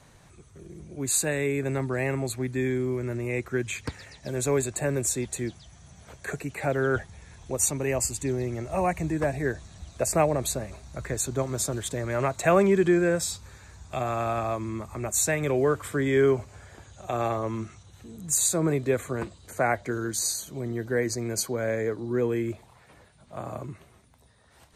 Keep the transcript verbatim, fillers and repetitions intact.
we say the number of animals we do and then the acreage, and there's always a tendency to cookie cutter what somebody else is doing and, oh, I can do that here. That's not what I'm saying. Okay, so don't misunderstand me. I'm not telling you to do this. Um, I'm not saying it'll work for you. Um, so many different factors when you're grazing this way. It really, um,